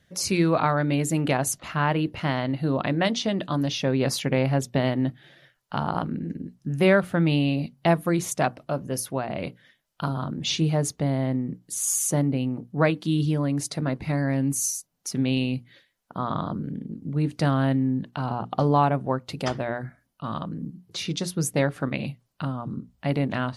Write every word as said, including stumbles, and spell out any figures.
to our amazing guest, Patty Penn, who I mentioned on the show yesterday has been um, there for me every step of this way. Um, she has been sending Reiki healings to my parents, to me. Um, we've done uh, a lot of work together. Um, she just was there for me. Um, I didn't ask